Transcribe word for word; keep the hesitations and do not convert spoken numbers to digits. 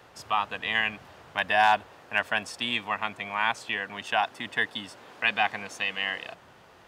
spot that Aaron, my dad, and our friend Steve were hunting last year, and we shot two turkeys right back in the same area.